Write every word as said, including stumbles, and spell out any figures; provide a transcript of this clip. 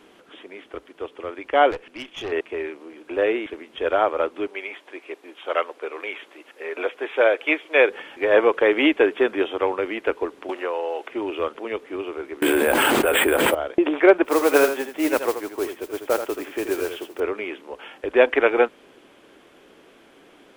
sinistra piuttosto radicale, dice che lei se vincerà avrà due ministri che saranno peronisti. E la stessa Kirchner evoca Evita dicendo io sarò una Evita col pugno chiuso, il pugno chiuso perché bisogna darsi da fare. Il grande problema dell'Argentina è proprio questo, questo atto di fede verso il peronismo, ed è anche la grande